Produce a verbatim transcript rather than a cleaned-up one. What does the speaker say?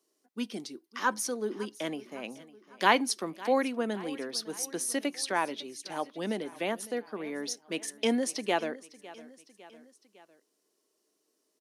We can do absolutely anything. Guidance from forty women leaders with specific strategies to help women advance their careers makes In This Together